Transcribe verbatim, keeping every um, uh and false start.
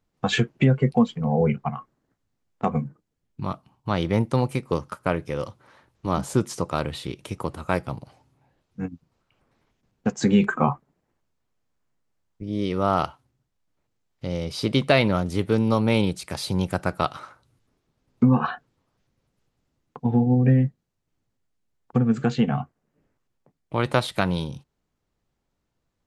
まあ、出費は結婚式の方が多いのかな。多分。ま、まあイベントも結構かかるけど、まあスーツとかあるし結構高いかも。うん。じゃあ次行くか。次は、えー知りたいのは自分の命日か死に方か。うわ、これ、これ難しいな。これ確かに